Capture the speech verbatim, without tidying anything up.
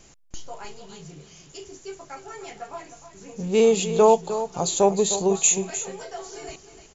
вещдок особый случай.